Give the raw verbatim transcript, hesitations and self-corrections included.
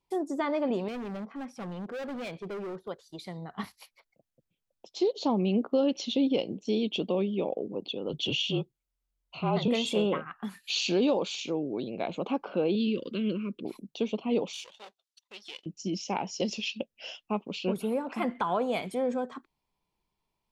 甚至在那个里面你能看到小明哥的演技都有所提升了。其实小明哥其实演技一直都有，我觉得只是他就是时有时无，应该说他可以有，但是他不，就是他有时候会演技下线，就是他不是。我觉得要看导演，就是说他